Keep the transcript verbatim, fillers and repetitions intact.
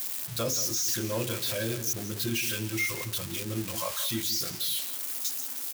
Das ist genau der Teil, wo mittelständische Unternehmen noch aktiv sind.